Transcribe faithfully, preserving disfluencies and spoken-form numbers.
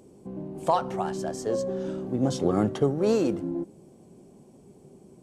thought processes, we must learn to read.